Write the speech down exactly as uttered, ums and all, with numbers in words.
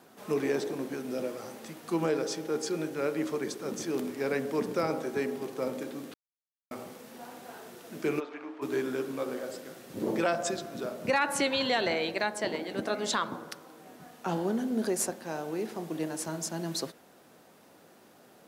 non riescono più ad andare avanti. Com'è la situazione della riforestazione, che era importante ed è importante tutto per lo sviluppo del Madagascar. Grazie, scusate. Grazie mille a lei, grazie a lei, glielo traduciamo. Ahoana ny resaka hoe fambolena zany zany amin'ny